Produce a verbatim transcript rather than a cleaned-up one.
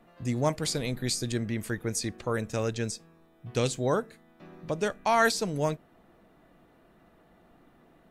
the one percent increase to Jim Beam frequency per intelligence does work, but there are some one